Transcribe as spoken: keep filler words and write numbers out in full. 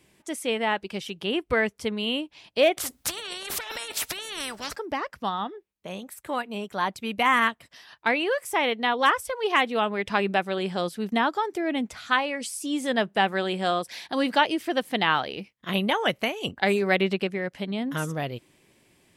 To say that because she gave birth to me. It's Dee from H B. Welcome back, Mom. Thanks, Courtney. Glad to be back. Are you excited? Now, last time we had you on, we were talking Beverly Hills. We've now gone through an entire season of Beverly Hills, and we've got you for the finale. I know it. Thanks. Are you ready to give your opinions? I'm ready.